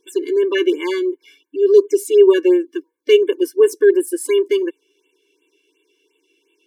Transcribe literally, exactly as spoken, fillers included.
And then by the end, you look to see whether the thing that was whispered is the same thing that